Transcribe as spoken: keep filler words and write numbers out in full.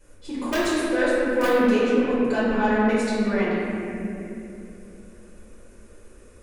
He'd quench his thirst before engagement with gunpowder mixed in brandy.